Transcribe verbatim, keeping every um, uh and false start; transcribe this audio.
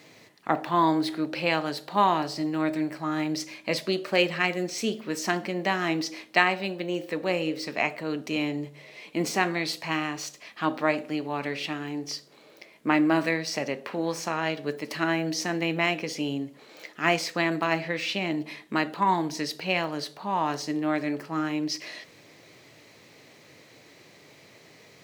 Our palms grew pale as paws in northern climes as we played hide-and-seek with sunken dimes, diving beneath the waves of echoed din. In summers past, how brightly water shines. My mother sat at poolside with the Times Sunday magazine. I swam by her shin, my palms as pale as paws in northern climes,